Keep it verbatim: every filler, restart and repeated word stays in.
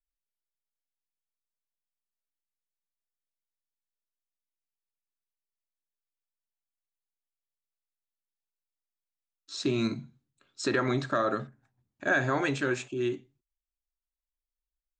Sim, seria muito caro. É, realmente, eu acho que